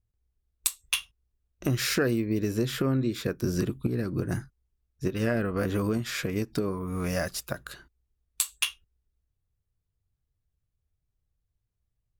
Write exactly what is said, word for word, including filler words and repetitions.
Enshushani ibiri z'eshonda ishatu zirikwiragura ziri aha rubaju rw'eshusho y'entooro ya kitaka.